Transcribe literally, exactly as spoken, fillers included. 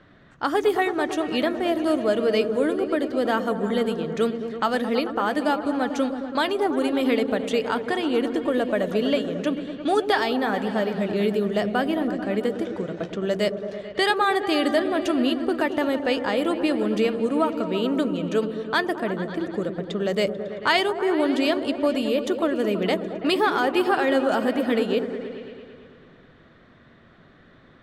அகதிகள் மற்றும் இடம்பெயர்ந்தோர் வருவதை ஒழுங்குபடுத்துவதாக உள்ளது என்றும் அவர்களின் பாதுகாப்பு மற்றும் மனித உரிமைகளை பற்றி அக்கறை எடுத்துக் கொள்ளப்படவில்லை என்றும் மூத்த ஐநா அதிகாரிகள் எழுதியுள்ள பகிரங்க கடிதத்தில் கூறப்பட்டுள்ளது. திறமான தேடுதல் மற்றும் மீட்பு கட்டமைப்பை ஐரோப்பிய ஒன்றியம் உருவாக்க வேண்டும் என்றும் அந்த கடிதத்தில் கூறப்பட்டுள்ளது. ஐரோப்பிய ஒன்றியம் இப்போது ஏற்றுக்கொள்வதை விட மிக அதிக அளவு அகதிகளை